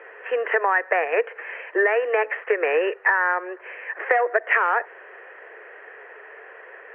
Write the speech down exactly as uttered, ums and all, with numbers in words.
into my bed, lay next to me, um, felt the touch.